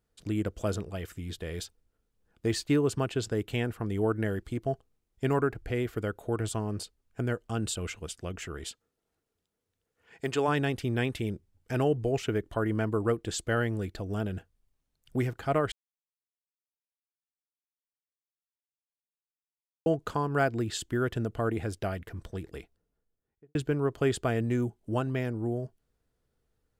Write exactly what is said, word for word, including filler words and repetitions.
lead a pleasant life these days. They steal as much as they can from the ordinary people in order to pay for their courtesans and their unsocialist luxuries. In July nineteen nineteen, an old Bolshevik Party member wrote despairingly to Lenin, "We have cut our old comradely spirit in the party has died completely. It has been replaced by a new one-man rule.